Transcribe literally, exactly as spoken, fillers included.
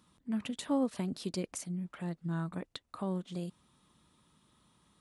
"Not at all, thank you, Dixon," replied Margaret, coldly.